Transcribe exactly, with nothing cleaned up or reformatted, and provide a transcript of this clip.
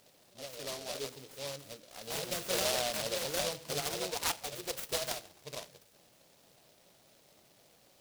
السلام عليكم اخوان. عليكم السلام. العمليه حق جدا.